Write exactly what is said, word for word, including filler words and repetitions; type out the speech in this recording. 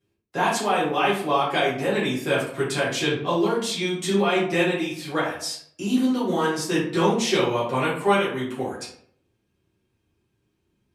That's why LifeLock Identity Theft Protection alerts you to identity threats, even the ones that don't show up on a credit report.